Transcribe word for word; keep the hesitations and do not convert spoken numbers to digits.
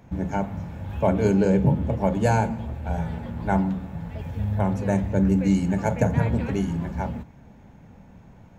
นะครับก่อนอื่นเลยผมก็ขออนุญาตนำความแสดงความยินดีนะครับจากท่านรัฐมนตรีนะครับ